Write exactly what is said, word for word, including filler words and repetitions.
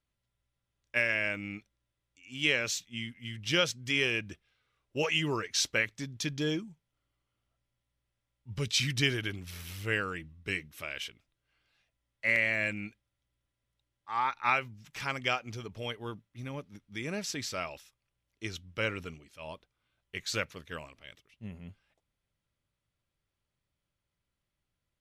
And yes, you, you just did what you were expected to do, but you did it in very big fashion. And I, I've kind of gotten to the point where, you know what, the, the N F C South is better than we thought, except for the Carolina Panthers. Mm-hmm.